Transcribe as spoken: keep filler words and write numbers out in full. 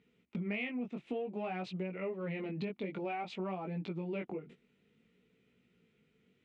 The man with the full glass bent over him and dipped a glass rod into the liquid.